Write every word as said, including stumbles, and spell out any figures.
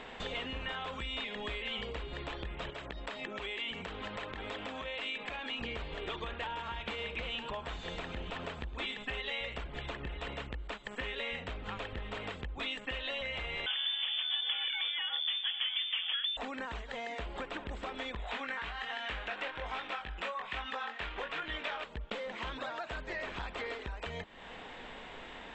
And now we waiting, waiting, waiting, coming in. Look on the high game, come. We sell it, sell it, we sell it. Kuna, kwetu kufami kuna. Tate ko hamba, go hamba.